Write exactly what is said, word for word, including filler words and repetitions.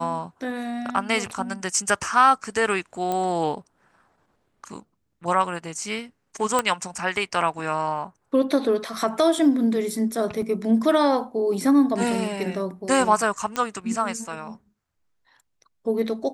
네, 안내 집 맞아. 갔는데 진짜 다 그대로 있고, 그, 뭐라 그래야 되지? 보존이 엄청 잘 돼 있더라고요. 그렇다더라. 다 갔다 오신 분들이 진짜 되게 뭉클하고 이상한 감정 네, 네, 느낀다고. 맞아요. 감정이 좀 이상했어요. 음, 거기도 꼭